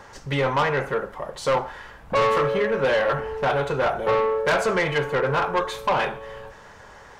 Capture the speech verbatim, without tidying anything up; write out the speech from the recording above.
be a minor third apart. So from here to there, that note to that note, that's a major third, and that works fine.